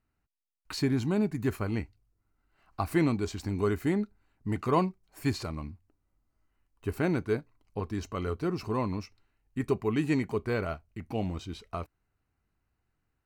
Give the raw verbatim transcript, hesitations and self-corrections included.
Ξυρισμένη την κεφαλή. Αφήνοντες εις την κορυφήν μικρόν θύσανον. Και φαίνεται ότι εις παλαιότερους χρόνους ή το πολύ γενικότερα η κόμωσης αυτή